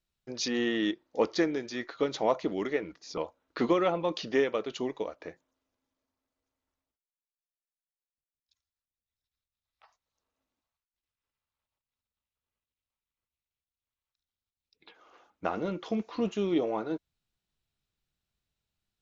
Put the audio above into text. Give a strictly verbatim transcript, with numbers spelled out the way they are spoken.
지 어쨌는지 그건 정확히 모르겠어. 그거를 한번 기대해봐도 좋을 것 같아. 나는 톰 크루즈 영화는